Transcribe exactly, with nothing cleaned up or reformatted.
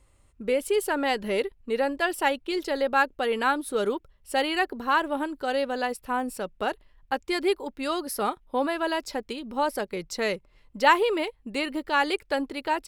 बेसी समय धरि निरन्तर साइकिल चलयबाक परिणामस्वरूप शरीरक भार वहन करय वला स्थानसब पर अत्यधिक उपयोगसँ होमय वला क्षति भऽ सकैत छै जाहिमे दीर्घकालिक तन्त्रिका